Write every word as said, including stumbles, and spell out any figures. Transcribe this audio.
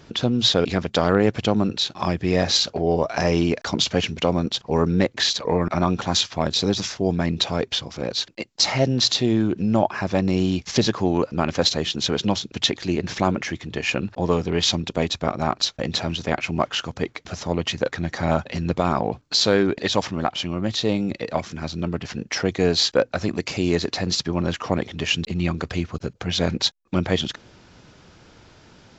symptoms. So you have a diarrhea predominant, I B S, or a constipation predominant, or a mixed, or an unclassified. So those are the four main types of it. It tends to not have any physical manifestations, so it's not a particularly inflammatory condition, although there is some debate about that in terms of the actual microscopic pathology that can occur in the bowel. So it's often relapsing or remitting. It often has a number of different triggers, but I think the key is it tends to be one of those chronic conditions in younger people that present when patients